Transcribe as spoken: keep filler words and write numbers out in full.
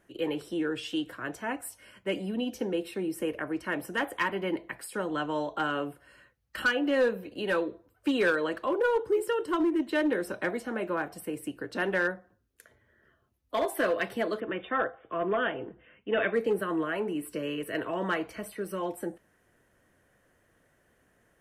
in a he or she context that you need to make sure you say it every time. So that's added an extra level of kind of, you know, fear, like, oh no, please don't tell me the gender. So every time I go, I have to say secret gender. Also, I can't look at my charts online. You know, everything's online these days, and all my test results and